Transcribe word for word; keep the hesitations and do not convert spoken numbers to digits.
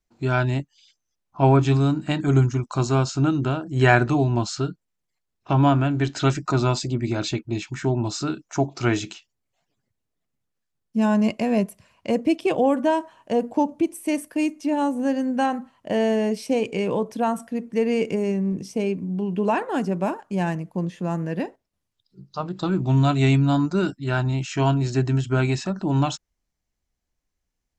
Yani havacılığın en ölümcül kazasının da yerde olması, tamamen bir trafik kazası gibi gerçekleşmiş olması çok trajik. Yani evet. E, peki orada e, kokpit ses kayıt cihazlarından e, şey e, o transkriptleri e, şey buldular mı acaba? Yani konuşulanları. Tabii tabii bunlar yayımlandı. Yani şu an izlediğimiz belgeselde onlar